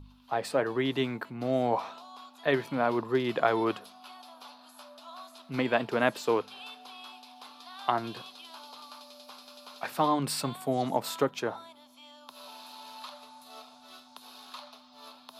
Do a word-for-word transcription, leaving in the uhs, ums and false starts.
I started reading more. Everything that I would read, I would make that into an episode. And I found some form of structure.